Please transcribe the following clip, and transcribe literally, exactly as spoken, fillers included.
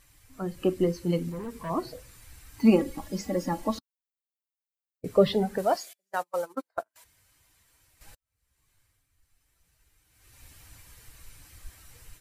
और इसके प्लेस में लिख देना कॉस थ्री अल्फा। इस तरह से आपको क्वेश्चन आपके पास एग्जाम्पल नंबर थर्ड।